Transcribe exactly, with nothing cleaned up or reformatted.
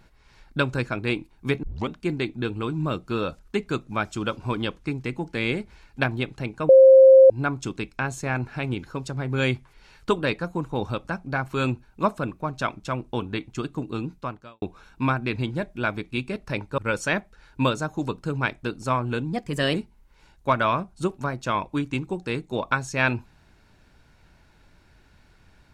Đồng thời khẳng định Việt Nam vẫn kiên định đường lối mở cửa, tích cực và chủ động hội nhập kinh tế quốc tế, đảm nhiệm thành công năm Chủ tịch a sê an hai nghìn không trăm hai mươi, thúc đẩy các khuôn khổ hợp tác đa phương, góp phần quan trọng trong ổn định chuỗi cung ứng toàn cầu, mà điển hình nhất là việc ký kết thành công rờ xê e pê, mở ra khu vực thương mại tự do lớn nhất thế giới. Qua đó, giúp vai trò uy tín quốc tế của a sê an